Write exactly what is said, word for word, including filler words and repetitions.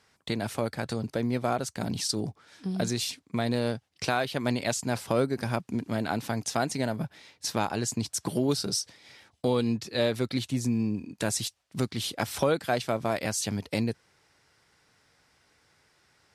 den Erfolg hatte. Und bei mir war das gar nicht so. Mhm. Also ich meine, klar, ich habe meine ersten Erfolge gehabt mit meinen Anfang zwanzigern, aber es war alles nichts Großes. Und äh, wirklich diesen, dass ich wirklich erfolgreich war, war erst ja mit Ende